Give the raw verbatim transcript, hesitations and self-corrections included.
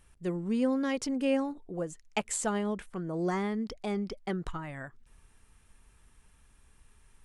The real Nightingale was exiled from the land and empire.